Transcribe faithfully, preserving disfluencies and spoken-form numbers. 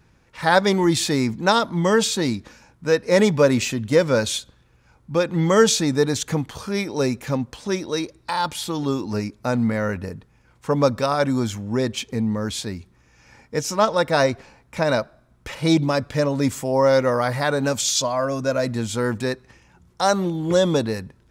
having received not mercy that anybody should give us, but mercy that is completely, completely, absolutely unmerited from a God who is rich in mercy. It's not like I kind of paid my penalty for it or I had enough sorrow that I deserved it. Unlimited,